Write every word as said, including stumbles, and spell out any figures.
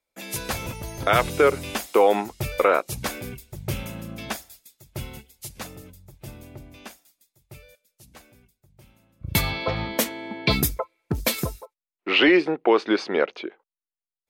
Автор Том Рад. Жизнь после смерти.